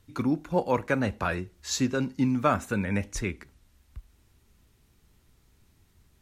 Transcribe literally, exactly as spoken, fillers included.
grŵp o organebau sydd yn unfath yn enetig.